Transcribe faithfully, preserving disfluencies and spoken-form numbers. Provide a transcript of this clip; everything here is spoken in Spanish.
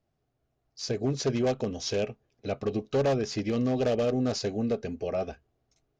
Según se dio a conocer, la productora decidió no grabar una segunda temporada.